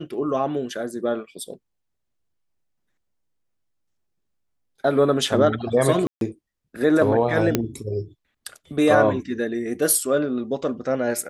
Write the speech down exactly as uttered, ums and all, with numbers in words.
تقول له عمه مش عايز يبيع لي الحصان. قال له انا مش طب هبيع لك بيعمل الحصان كده ليه؟ غير طب لما هو اتكلم. هيعمل كده ليه؟ بيعمل اه. كده ليه؟ ده السؤال اللي البطل بتاعنا هيسأل